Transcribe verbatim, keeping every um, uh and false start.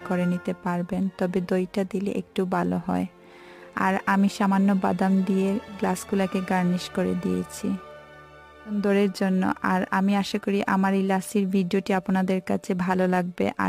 করে নিতে পারবেন, তবে দইটা দিলে একটু ভালো হয়। আর আমি সামান্য বাদাম দিয়ে গ্লাসগুলোকে গার্নিশ করে দিয়েছি সুন্দরের জন্য। আর আমি আশা করি আমার এই লাসির ভিডিওটি আপনাদের কাছে ভালো লাগবে। আর